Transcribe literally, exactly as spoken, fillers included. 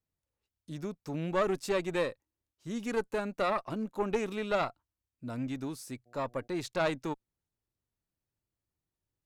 ಇದು ತುಂಬಾ ರುಚ್ಯಾಗಿದೆ! ಹೀಗಿರತ್ತೆ ಅಂತ ಅನ್ಕೊಂಡೇ ಇರ್ಲಿಲ್ಲ. ನಂಗಿದು ಸಿಕ್ಕಾಪಟ್ಟೆ ಇಷ್ಟ ಆಯ್ತು.